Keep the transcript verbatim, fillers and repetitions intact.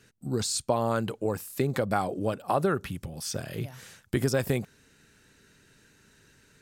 respond or think about what other people say, yeah. because I think